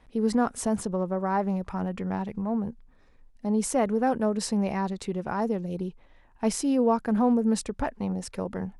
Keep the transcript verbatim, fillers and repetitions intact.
He was not sensible of arriving upon a dramatic moment, and he said, without noticing the attitude of either lady, "I see you walking home with Mister Putney, Miss Kilburn."